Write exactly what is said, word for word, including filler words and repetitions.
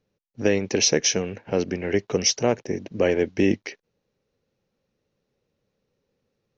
The intersection has been reconstructed by the Big